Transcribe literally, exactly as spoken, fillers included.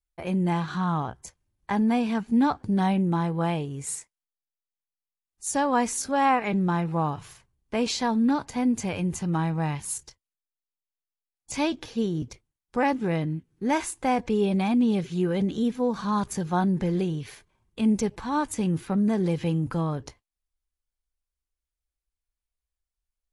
in their heart, and they have not known my ways. So I swear in my wrath, they shall not enter into my rest. Take heed, brethren, lest there be in any of you an evil heart of unbelief, in departing from the living God.